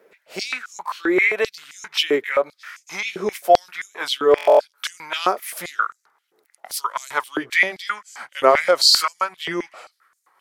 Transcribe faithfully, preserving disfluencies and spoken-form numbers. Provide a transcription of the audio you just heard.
He who created you, Jacob, he who formed you, Israel, do not fear, for I have redeemed you, and I have summoned you